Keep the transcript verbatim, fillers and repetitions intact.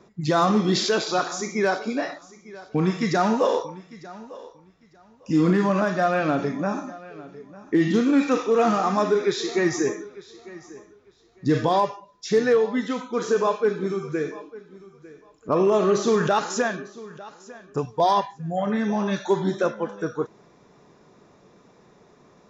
যে আমি বিশ্বাস রাখছি কি রাখি না, উনি কি জানলো? কি উনি মনে হয় জানে না, ঠিক না? এই জন্যই তো কোরআন আমাদেরকে শিখাইছে যে বাপ ছেলে অভিযোগ করছে বাপের বিরুদ্ধে, আল্লাহ রসুল ডাকছেন, তো বাপ মনে মনে কবিতা পড়তে পড়তে